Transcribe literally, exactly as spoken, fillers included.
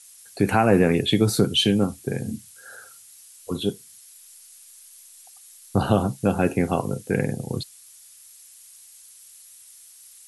对他来讲也是一个损失呢。对，我觉啊，那还挺好的。对我